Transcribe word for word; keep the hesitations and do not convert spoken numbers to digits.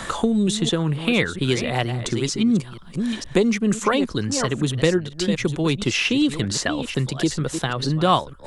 combs his own hair he is adding to his income. Benjamin Franklin said it was better to teach a boy to shave himself than to give him a thousand dollars.